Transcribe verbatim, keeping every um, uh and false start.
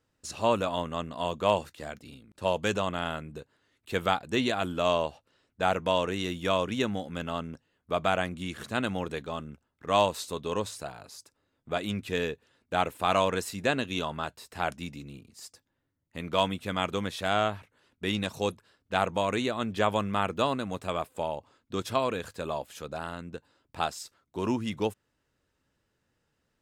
از حال آنان آگاه کردیم تا بدانند که وعده الله درباره یاری مؤمنان و برانگیختن مردگان راست و درست است و اینکه در فرارسیدن قیامت تردیدی نیست. هنگامی که مردم شهر بین خود درباره آن جوانمردان متوفا دچار اختلاف شدند، پس گروهی گفت